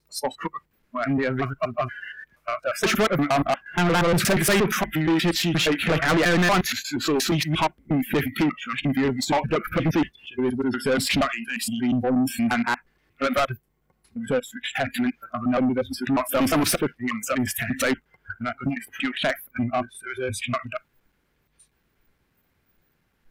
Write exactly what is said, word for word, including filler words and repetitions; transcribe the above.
完的那个呃，这个啊啊，然后这个在有有一些去去去还有还有那是说是是好嗯，对对，就是你比如说的可能是就是这个是是那一些是因公司啊，那那就是 attachment of another that is not some some stuff in some is type and that can use few check and others so there's not